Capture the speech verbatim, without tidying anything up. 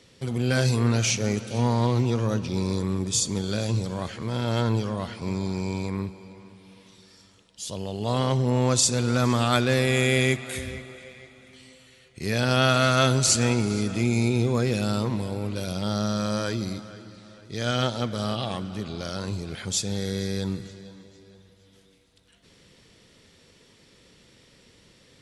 أعوذ بالله من الشيطان الرجيم. بسم الله الرحمن الرحيم. صلى الله وسلم عليك يا سيدي ويا مولاي يا أبا عبد الله الحسين.